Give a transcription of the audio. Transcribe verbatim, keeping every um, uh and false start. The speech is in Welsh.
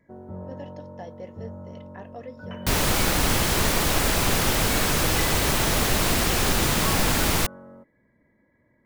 Myfyrdodau byrfyfyr ar oreion.